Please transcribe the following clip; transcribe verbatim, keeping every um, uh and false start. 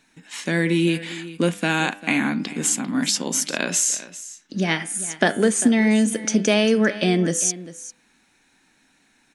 thirty, Litha, and the summer solstice. Yes, but listeners, today we're in the